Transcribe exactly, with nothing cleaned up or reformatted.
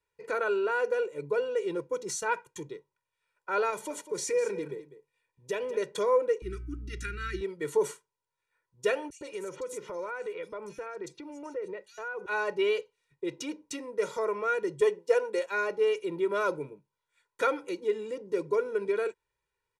karallagal e golle ina poti saktude ala fof ko serndi ɓe jangde towde ina udditana yimɓe fof jangde ina foti fawade e ɓamtade timmude neɗɗagu aade e tittinde hormade jojjanɗe aade e ndimagu mum kam e ƴellidde gollodiral